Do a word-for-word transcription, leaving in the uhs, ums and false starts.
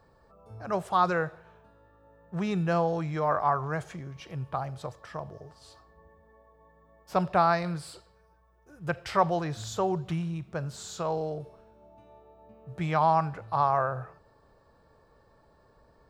And, oh Father, we know you are our refuge in times of troubles. Sometimes the trouble is so deep and so beyond our